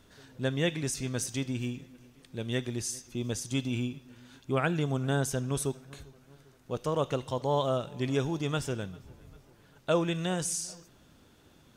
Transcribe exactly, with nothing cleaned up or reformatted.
لم يجلس في مسجده لم يجلس في مسجده يعلم الناس النسك وترك القضاء لليهود مثلا أو للناس